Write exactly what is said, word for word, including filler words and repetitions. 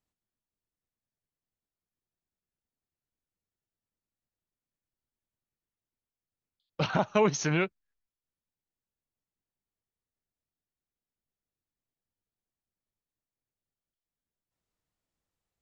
Ah oui, c'est mieux.